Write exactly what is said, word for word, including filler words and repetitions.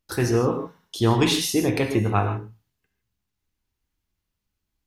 trésors qui enrichissaient la cathédrale.